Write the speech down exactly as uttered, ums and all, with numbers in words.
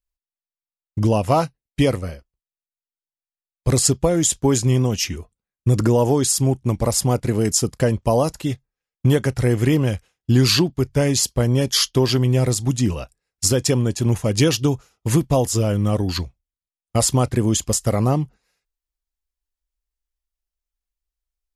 Глава первая. Просыпаюсь поздней ночью. Над головой смутно просматривается ткань палатки. Некоторое время лежу, пытаясь понять, что же меня разбудило. Затем, натянув одежду, выползаю наружу. Осматриваюсь по сторонам.